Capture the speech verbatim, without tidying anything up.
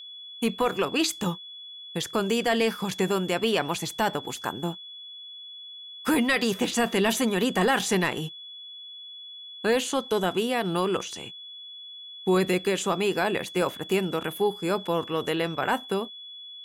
Y por lo visto, escondida lejos de donde habíamos estado buscando. ¿Qué narices hace la señorita Larsen ahí? Eso todavía no lo sé. Puede que su amiga le esté ofreciendo refugio por lo del embarazo,